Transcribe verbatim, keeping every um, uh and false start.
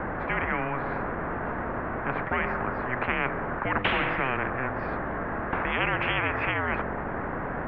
Studios is priceless. You can't put a price on it. It's the energy that's here is